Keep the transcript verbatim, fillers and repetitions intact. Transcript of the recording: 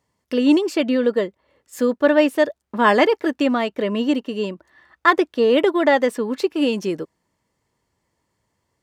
Cleaning ഷെഡ്യൂളുകൾ supervisor വളരെ കൃത്യമായി ക്രമീകരിക്കുകയും അത് കേടുകൂടാതെ സൂക്ഷിക്കുകയും ചെയ്തു.